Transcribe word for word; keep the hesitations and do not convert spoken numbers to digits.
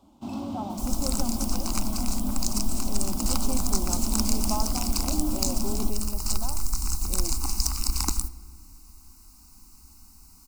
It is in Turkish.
Tamam. Peki hocam bir de, e, bir de şey soracağım. Şimdi bazen de e, böyle benim mesela